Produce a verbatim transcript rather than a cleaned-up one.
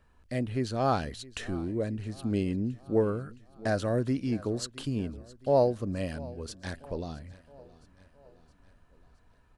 And his eyes, too, and his mien were, as are the eagle's, keen. All the man was aquiline.